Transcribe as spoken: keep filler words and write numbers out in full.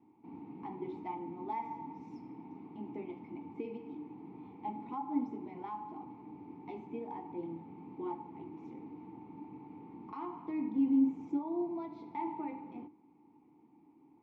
understanding the lessons, internet connectivity, and problems with my laptop, I still attain what I deserve. After giving so much effort in